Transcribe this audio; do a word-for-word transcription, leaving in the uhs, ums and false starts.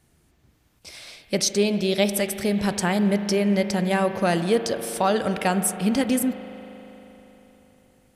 Jetzt stehen die rechtsextremen Parteien, mit denen Netanyahu koaliert, voll und ganz hinter diesem